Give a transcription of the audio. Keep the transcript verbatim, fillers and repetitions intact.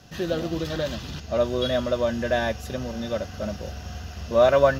ഇതവർ കൊടുക്കൽ തന്നെ അവിടെ വീണ് നമ്മളെ വണ്ടിയുടെ ആക്സിൽ മുറിഞ്ഞ് കിടക്കുകയാണ് ഇപ്പോൾ. വേറെ വണ്ടി